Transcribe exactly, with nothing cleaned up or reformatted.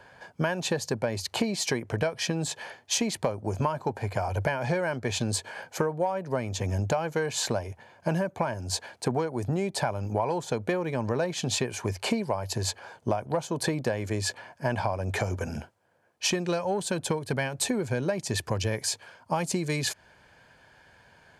Manchester-based Key Street Productions, she spoke with Michael Pickard about her ambitions for a wide-ranging and diverse slate and her plans to work with new talent while also building on relationships with key writers like Russell T Davies and Harlan Coben. Schindler also talked about two of her latest projects, I T V's